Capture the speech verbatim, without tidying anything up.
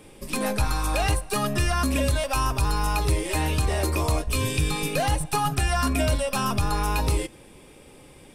Estudia que le va a valer de coti. Estudia que le va a valer.